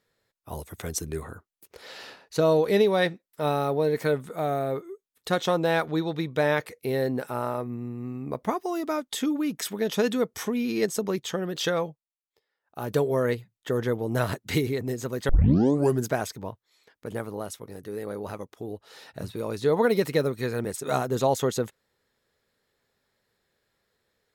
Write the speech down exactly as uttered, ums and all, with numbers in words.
all of her friends that knew her. So anyway, I uh, wanted to kind of uh, touch on that. We will be back in um, probably about two weeks. We're going to try to do a pre-N C double A tournament show. Uh, don't worry, Georgia will not be in the N C double A tournament women's basketball. But nevertheless, we're going to do it anyway. We'll have a pool as we always do. We're going to get together because I miss. Uh, there's all sorts of